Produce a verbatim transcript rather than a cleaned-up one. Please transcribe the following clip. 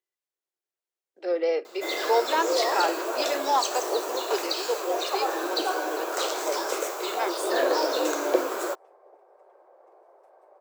böyle bir problem çıkardım. Biri muhakkak o grup ödevinde ortayı bulmak zorunda kalıyor. Bilmem size ne oldu?